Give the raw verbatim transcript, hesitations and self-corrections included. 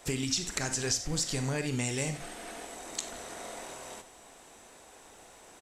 Felicit că ați răspuns chemării mele